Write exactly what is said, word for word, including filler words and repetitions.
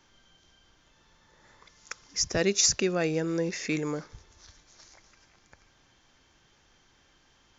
исторические военные фильмы